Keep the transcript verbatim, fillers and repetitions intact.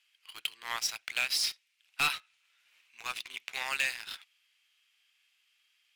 Retournant à sa place. Ah, moi, mis point en l'air.